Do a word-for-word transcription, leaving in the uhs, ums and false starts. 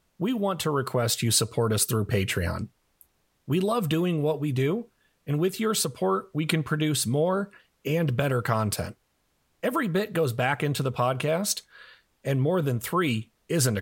we want to request you support us through Patreon. We love doing what we do, and with your support, we can produce more and better content. Every bit goes back into the podcast, and more than three isn't a